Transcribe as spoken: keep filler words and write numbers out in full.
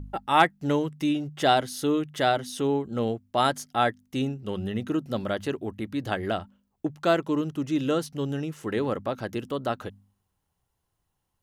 आठ णव तीन चार स चार स णव पांच आठ तीन नोंदणीकृत क्रमांकाचेर ओटीपी धाडला, उपकार करून तुजी लस नोंदणी फुडें व्हरपा खातीर तो दाखय.